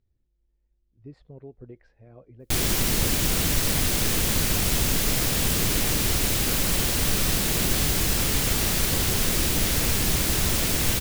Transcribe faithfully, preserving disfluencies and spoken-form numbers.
This model predicts how electrons